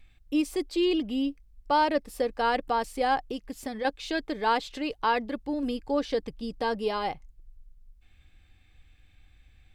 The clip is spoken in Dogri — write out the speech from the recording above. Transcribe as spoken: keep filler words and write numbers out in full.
इस झील गी भारत सरकार पास्सेआ इक संरक्षत राश्ट्री आर्द्रभूमि घोशत कीता गेआ ऐ।